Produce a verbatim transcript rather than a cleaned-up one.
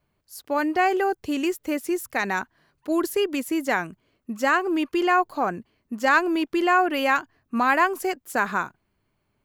Spondylolisthesis ᱠᱟᱱᱟ ᱯᱩᱲᱥᱤ ᱵᱤᱥᱤᱡᱟᱝ ᱡᱟᱝ ᱢᱤᱯᱤᱞᱟᱹᱣ ᱠᱷᱚᱱ ᱡᱟᱝ ᱢᱤᱯᱤᱞᱟᱹᱣ ᱨᱮᱭᱟᱜ ᱢᱟᱲᱟᱝ ᱥᱮᱫ ᱥᱟᱦᱟ ᱾